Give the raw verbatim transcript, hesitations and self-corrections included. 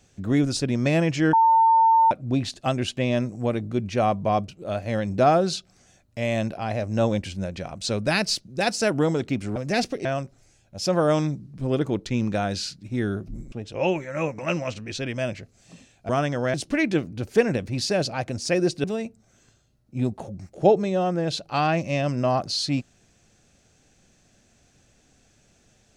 Agree with the city manager. We understand what a good job Bob uh, Herron does, and I have no interest in that job. So that's that's that rumor that keeps running. That's pretty down. Some of our own political team guys here say, oh, you know, Glenn wants to be city manager. Running around. It's pretty de- definitive. He says, I can say this definitively. You qu- quote me on this. I am not seeking